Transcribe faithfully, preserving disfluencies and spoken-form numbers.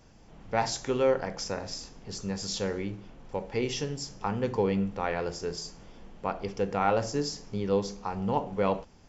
Vascular access is necessary for patients undergoing dialysis, but if the dialysis needles are not well